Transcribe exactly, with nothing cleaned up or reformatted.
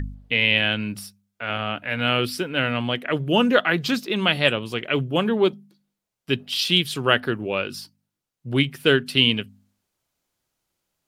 and uh, and I was sitting there and I'm like, I wonder. I just in my head I was like, I wonder what the Chiefs' record was week thirteen of